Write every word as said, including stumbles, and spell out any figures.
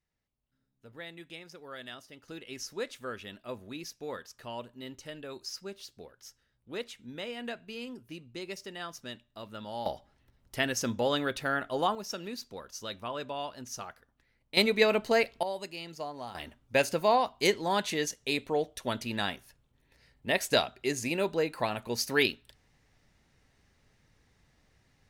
The brand new games that were announced include a Switch version of Wii Sports called Nintendo Switch Sports, which may end up being the biggest announcement of them all. Tennis and bowling return, along with some new sports like volleyball and soccer. And you'll be able to play all the games online. Best of all, it launches April twenty-ninth. Next up is Xenoblade Chronicles three.